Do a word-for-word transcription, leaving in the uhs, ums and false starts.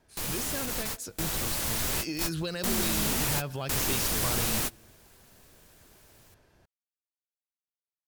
This sound effect is whenever we have like a piece of money